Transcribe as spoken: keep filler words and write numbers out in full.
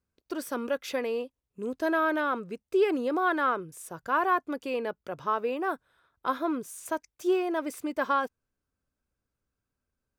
पितृसंरक्षणे नूतनानां वित्तीयनियमानां सकारात्मकेन प्रभावेण अहं सत्येन विस्मितः।